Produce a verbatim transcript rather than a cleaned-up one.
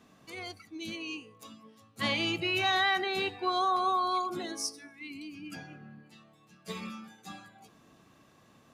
with me may be an equal mystery.